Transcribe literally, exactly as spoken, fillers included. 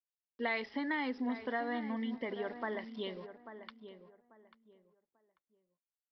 La escena es mostrada en un interior palaciego.